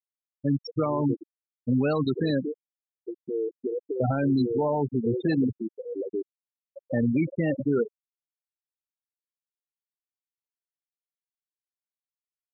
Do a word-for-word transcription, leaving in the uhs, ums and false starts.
and strong and well defended behind these walls of the city, and we can't do it.